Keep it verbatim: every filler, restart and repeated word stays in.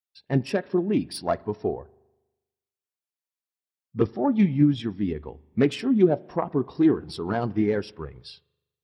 and check for leaks like before. Before you use your vehicle, make sure you have proper clearance around the air springs.